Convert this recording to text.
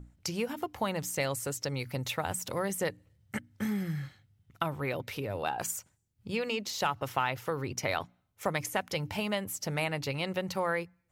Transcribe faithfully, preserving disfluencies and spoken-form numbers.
Do you have a point of sale system you can trust, or is it a real P O S? You need Shopify for retail. From accepting payments to managing inventory,